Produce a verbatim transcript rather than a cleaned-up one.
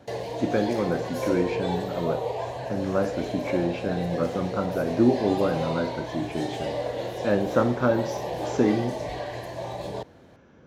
depending on the situation, I would analyze the situation, but sometimes I do overanalyze the situation. And sometimes saying